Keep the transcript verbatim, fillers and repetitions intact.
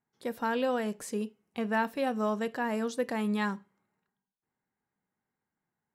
Κεφάλαιο έξι, εδάφια δώδεκα έως δεκαεννιά.